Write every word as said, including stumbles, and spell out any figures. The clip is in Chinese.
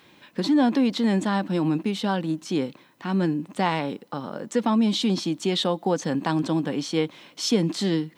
可是呢，对于智能障碍朋友，我们必须要理解他们在呃这方面讯息接收过程当中的一些限制